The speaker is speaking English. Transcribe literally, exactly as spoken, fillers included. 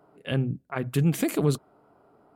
And I didn't think it was